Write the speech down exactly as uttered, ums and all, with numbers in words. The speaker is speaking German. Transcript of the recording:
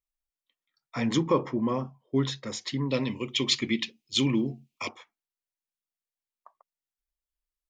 Ein Super Puma holt das Team dann im Rückzugsgebiet Zulu ab.